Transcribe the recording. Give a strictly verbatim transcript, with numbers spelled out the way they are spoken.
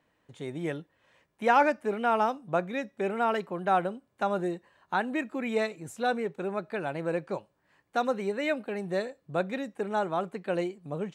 செய்தியில் தியாக திருநாளாம் பக்ரீத் பெருநாளை கொண்டாடும் தமது அன்பிற்குரிய இஸ்லாமிய பெருமக்கள் அனைவருக்கும் தமது இதயம் கனிந்த பக்ரீத் திருநாள் வாழ்த்துக்களை மகிழ்ச்சி